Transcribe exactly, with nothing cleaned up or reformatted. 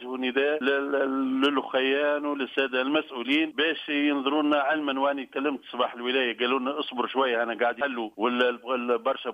ونداء للخيان وللساده المسؤولين باش ينظروا لنا علما. واني كلمت صباح الولايه قالوا لنا اصبر شويه انا قاعد يحلوا ولا برشا